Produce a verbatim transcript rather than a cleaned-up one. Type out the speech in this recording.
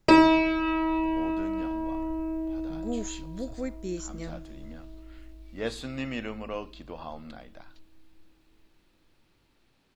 모든 영광 받아 주시옵소서. 감사드리며 예수님 이름으로 기도하옵나이다.